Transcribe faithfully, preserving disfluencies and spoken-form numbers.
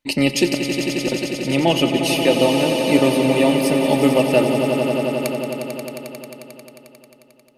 Nie czyta, nie może być świadomym i rozumującym obywatelem.